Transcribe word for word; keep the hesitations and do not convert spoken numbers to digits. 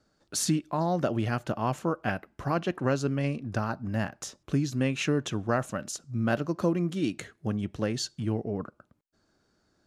See all that we have to offer at project resume dot net. Please make sure to reference Medical Coding Geek when you place your order.